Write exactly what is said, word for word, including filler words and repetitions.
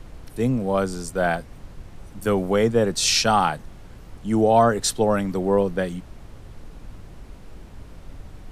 thing was is that the way that it's shot, you are exploring the world that you